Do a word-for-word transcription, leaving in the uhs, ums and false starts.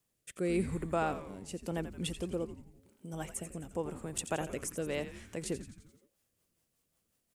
Jako jejich hudba, že to, ne, že to bylo no lehce jako na povrchu, mi připadá textově, takže